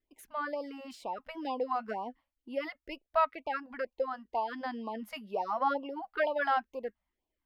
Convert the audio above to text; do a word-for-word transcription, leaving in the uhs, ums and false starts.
Big ಮಾಲಲ್ಲಿ shopping ಮಾಡುವಾಗ L ಪಿಕ್ packet ಆಗ್ಬಿಡತ್ತೋ ಅಂತ ನನ್ ಮನ್ಸಿಗ್ ಯಾವಾಗ್ಲೂ ಕಳವಳ ಆಗ್ತಿರತ್ತೆ.